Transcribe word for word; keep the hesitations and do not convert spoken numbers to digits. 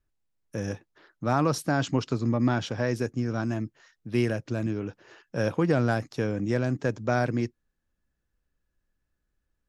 választás, most azonban más a helyzet, nyilván nem véletlenül. Hogyan látja ön, jelentett bármit